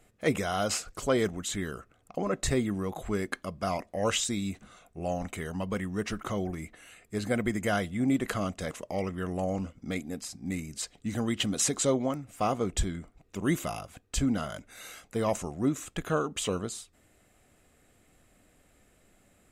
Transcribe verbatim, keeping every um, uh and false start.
Hey guys, Clay Edwards here. I want to tell you real quick about R C Lawn Care. My buddy Richard Coley is going to be the guy you need to contact for all of your lawn maintenance needs. You can reach him at six oh one, five oh two, three five two nine. They offer roof to curb service,